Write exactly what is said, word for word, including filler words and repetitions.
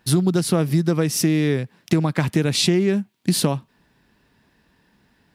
O resumo da sua vida vai ser ter uma carteira cheia e só.